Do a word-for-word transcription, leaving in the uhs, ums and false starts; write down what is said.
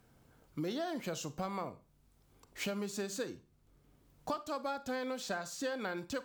Meya nhweso pama o. Hwɛ me sesei. Kɔtɔba tan no hyɛ ase nante